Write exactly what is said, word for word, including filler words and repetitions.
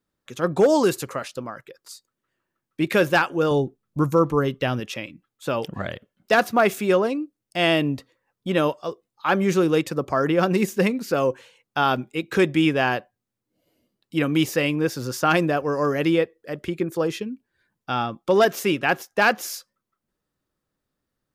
Our goal is to crush the markets because that will reverberate down the chain. So right. that's my feeling. And, you know, I'm usually late to the party on these things. So um, it could be that, you know, me saying this is a sign that we're already at, at peak inflation. Um, but let's see. That's, that's,